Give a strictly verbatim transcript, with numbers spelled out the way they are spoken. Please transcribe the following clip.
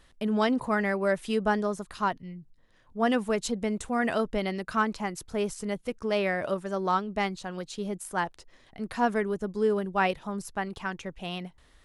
In one corner were a few bundles of cotton, one of which had been torn open and the contents placed in a thick layer over the long bench on which he had slept, and covered with a blue and white homespun counterpane.